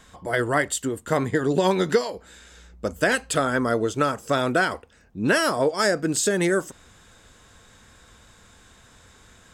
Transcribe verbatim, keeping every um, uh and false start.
by rights to have come here long ago, but that time I was not found out. Now I have been sent here for